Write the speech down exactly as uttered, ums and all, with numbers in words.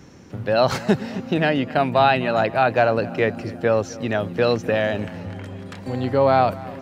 Bill, you know, you come by and you're like, oh, I gotta look good because Bill's, you know, Bill's there. And when you go out